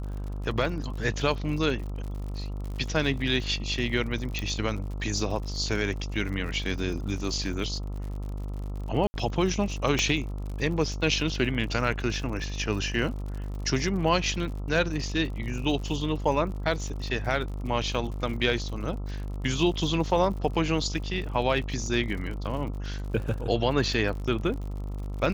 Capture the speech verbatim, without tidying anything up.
Ya ben etrafımda bir tane bile şey görmedim ki, işte ben Pizza Hut severek gidiyorum ya işte, ya da Little Caesars. Ama Papa John's abi şey, en basitinden şunu söyleyeyim, benim bir tane arkadaşım var işte, çalışıyor. Çocuğun maaşının neredeyse yüzde otuzunu falan her şey her maaş aldıktan bir ay sonra yüzde otuzunu falan Papa John's'taki Hawaii pizzaya gömüyor, tamam mı? O bana şey yaptırdı. Ben